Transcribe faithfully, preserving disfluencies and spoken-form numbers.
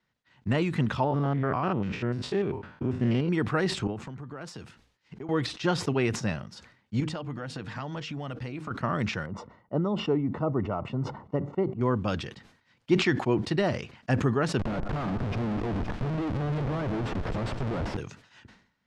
Now you can call in on your auto insurance too with the Name Your Price tool from Progressive. It works just the way it sounds. You tell Progressive how much you want to pay for car insurance, and they'll show you coverage options that fit your budget. Get your quote today at Progressive dot com to join over twenty-eight million drivers who trust Progressive.